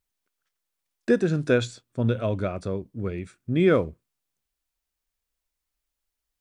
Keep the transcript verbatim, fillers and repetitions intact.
Dit is een test van de Elgato Wave Neo.